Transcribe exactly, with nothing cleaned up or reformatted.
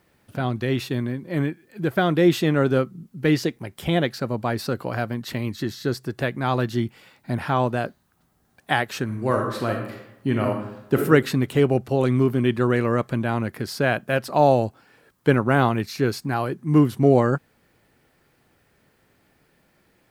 foundation, and, and it, the foundation or the basic mechanics of a bicycle haven't changed. It's just the technology and how that action works. Like, you know, the friction, the cable pulling, moving the derailleur up and down a cassette. That's all been around. It's just now it moves more.